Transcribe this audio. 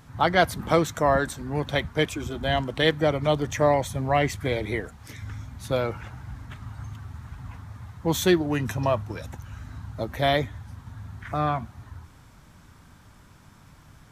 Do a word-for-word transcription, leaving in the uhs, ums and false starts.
I got some postcards and we'll take pictures of them, but they've got another Charleston rice bed here. So we'll see what we can come up with. Okay. Um,